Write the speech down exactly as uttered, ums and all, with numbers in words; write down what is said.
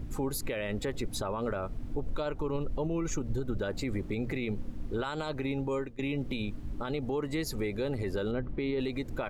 Foods केळ्यांच्या चिप्सा वांगडा उपकार करून अमूल शुद्ध दुधाची व्हिपिंग क्रीम, लाना ग्रीनबर्ड ग्रीन टी आनी बोर्जेस वेगन हेझलनट पेय लेगीत काड.